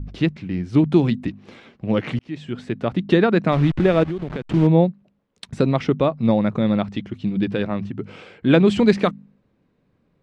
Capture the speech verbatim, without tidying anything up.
inquiète les autorités. On va cliquer sur cet article qui a l'air d'être un replay radio, donc à tout moment, ça ne marche pas. Non, on a quand même un article qui nous détaillera un petit peu. La notion d'escargot